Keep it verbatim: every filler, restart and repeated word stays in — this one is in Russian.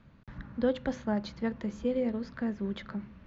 дочь посла четвертая серия русская озвучка